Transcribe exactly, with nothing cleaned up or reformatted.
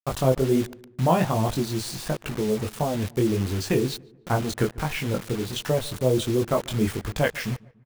but I believe my heart is as susceptible of the finer feelings as his, and as compassionate for the distress of those who look up to me for protection.